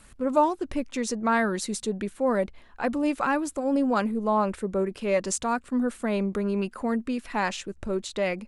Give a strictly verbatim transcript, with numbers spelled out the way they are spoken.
But of all the picture's admirers who stood before it, I believe I was the only one who longed for Boadicea to stalk from her frame bringing me corned beef hash with poached egg.